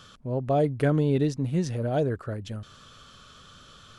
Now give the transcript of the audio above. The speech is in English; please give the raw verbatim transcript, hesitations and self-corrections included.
Well, by gummy, it isn't his head either, cried John.